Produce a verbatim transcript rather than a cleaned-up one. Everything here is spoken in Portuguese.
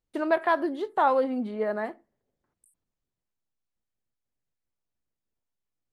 no mercado digital hoje em dia, né?